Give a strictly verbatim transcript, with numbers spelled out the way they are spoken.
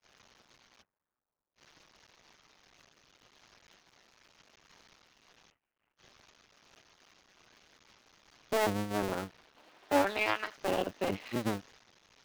Pues bueno, te obligan a esperarte.